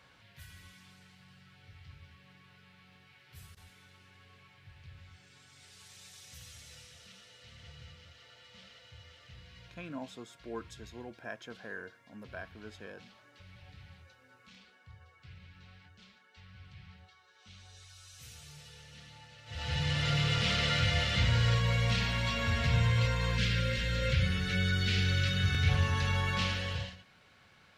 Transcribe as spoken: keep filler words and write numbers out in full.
Kane also sports his little patch of hair on the back of his head.